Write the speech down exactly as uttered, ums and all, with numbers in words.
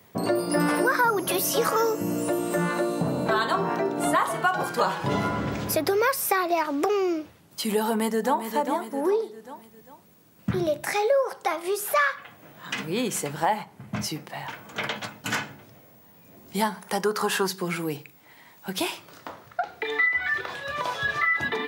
Waouh, du sirop. Ah non, ça c'est pas pour toi. C'est dommage, ça a l'air bon. Tu le remets dedans, remets Fabien? Dedans, oui. Dedans, dedans. Il est très lourd, t'as vu ça? Ah oui, c'est vrai. Super. Bien, t'as d'autres choses pour jouer. Ok?